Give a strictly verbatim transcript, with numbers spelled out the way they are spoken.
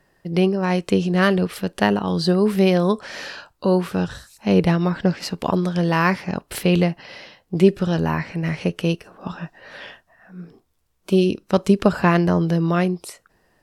De dingen waar je tegenaan loopt vertellen al zoveel over, hé, hey, daar mag nog eens op andere lagen, op vele diepere lagen naar gekeken worden. Um, die wat dieper gaan dan de mind